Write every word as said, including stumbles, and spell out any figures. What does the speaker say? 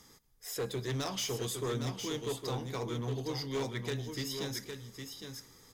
Cette démarche Cette reçoit un écho important car de nombreux joueurs de qualité s'y inscrivent.